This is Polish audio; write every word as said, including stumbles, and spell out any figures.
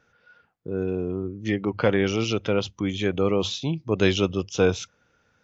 w jego karierze, że teraz pójdzie do Rosji, bodajże do C S K